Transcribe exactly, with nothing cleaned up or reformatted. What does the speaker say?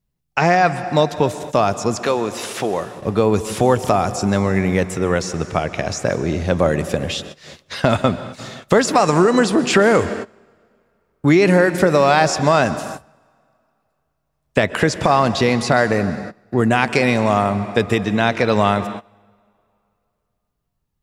I have multiple thoughts. Let's go with four. I'll go with four thoughts, and then we're going to get to the rest of the podcast that we have already finished. First of all, the rumors were true. We had heard for the last month that Chris Paul and James Harden were not getting along, that they did not get along.